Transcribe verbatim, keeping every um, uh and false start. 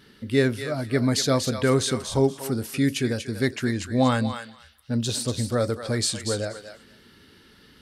give uh, give myself a dose of hope for the future that the victory is won. I'm just looking for other places where that